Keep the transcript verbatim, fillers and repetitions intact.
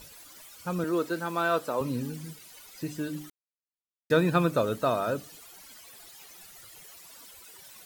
他们如果真他妈要找你，其实相信他们找得到啊。